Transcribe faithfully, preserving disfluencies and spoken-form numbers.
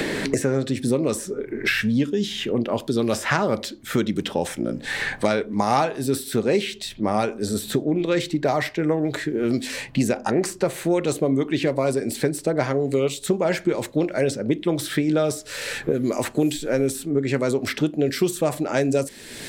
ist das natürlich besonders schwierig und auch besonders hart für die Betroffenen. Weil mal ist es zu Recht, mal ist es zu Unrecht, die Darstellung. Diese Angst davor, dass man möglicherweise ins Fenster gehangen wird, zum Beispiel aufgrund eines Ermittlungsfehlers, aufgrund eines möglicherweise umstrittenen Schusswaffeneinsatzes.